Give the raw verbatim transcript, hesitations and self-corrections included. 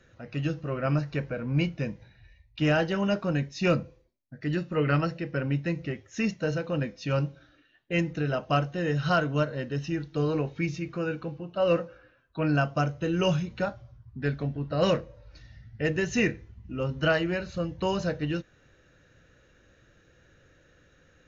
aquellos programas que permiten que haya una conexión, aquellos programas que permiten que exista esa conexión entre la parte de hardware, es decir, todo lo físico del computador, con la parte lógica del computador. Es decir, los drivers son todos aquellos